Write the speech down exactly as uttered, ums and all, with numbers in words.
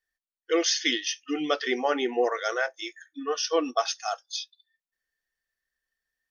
Els fills d'un matrimoni morganàtic no són bastards.